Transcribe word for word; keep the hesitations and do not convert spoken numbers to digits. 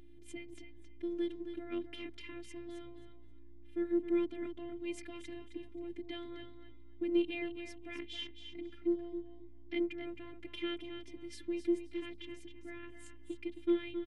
Since the little girl kept house alone, for her brother always got out before the dawn, when the air was fresh and cool, and drove out the cattle to the sweetest patches of grass he could find.